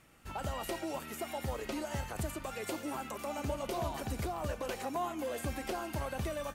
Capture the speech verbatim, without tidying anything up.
Adalah sebuah kisah favorit di layar kaca sebagai suguhan tontonan monoton. Ketika oleh mereka mulai suntikan produk lewat